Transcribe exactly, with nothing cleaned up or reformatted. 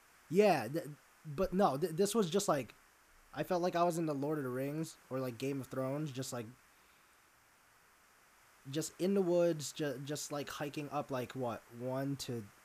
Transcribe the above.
Yeah, th- but no, th- this was just like, I felt like I was in the Lord of the Rings or like Game of Thrones, just like, just in the woods, just just like hiking up like what one to